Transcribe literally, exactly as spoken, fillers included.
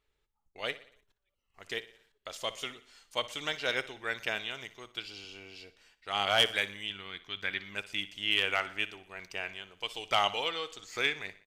Oui, OK. Parce qu'il faut, absolu- faut absolument que j'arrête au Grand Canyon. Écoute, je- je- je- j'en rêve la nuit, là. Écoute, d'aller me mettre les pieds euh, dans le vide au Grand Canyon, là. Pas sauter en bas, là, tu le sais, mais.